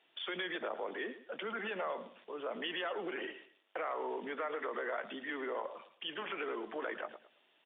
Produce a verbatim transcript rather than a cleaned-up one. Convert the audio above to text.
ဆွေးနွေးဖြစ်တာပေါ့လေအထူးသဖြင့်တော့ဟိုဆိုမီဒီယာဥပဒေအဲ့ဒါကိုမြို့သားလွှတ်တော်ဘက်ကတည်ပြုပြီးတော့ပြည်သူ့လွှတ်တော်ကိုပို့လိုက်တာ